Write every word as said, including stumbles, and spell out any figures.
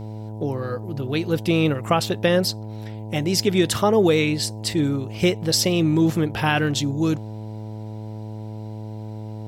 or the weightlifting or CrossFit bands. And these give you a ton of ways to hit the same movement patterns you would